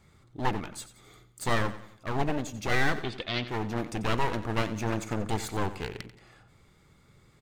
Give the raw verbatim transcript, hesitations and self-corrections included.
Ligaments. So a ligament's job is to anchor a joint together and prevent joints from dislocating.